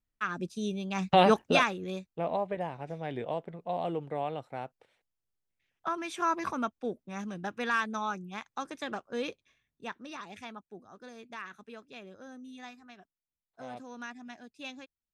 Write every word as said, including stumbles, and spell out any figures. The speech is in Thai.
ด่าไปทีนึงไงฮะยกแล้วใหญ่เลยแล้วอ้อไปด่าเขาทำไมหรืออ้อเป็นอ้ออารมณ์ร้อนเหรอครับอ้อไม่ชอบให้คนมาปลุกไงเหมือนแบบเวลานอนอย่างเงี้ยอ้อก็จะแบบเอ้ยอยากไม่อยากให้ใครมาปลุกอ้อก็เลยด่าเขาไปยกใหญ่เลยเออมีอะไรทำไมแบบเออโทรครับมาทำไมเออเที่ยงค่อย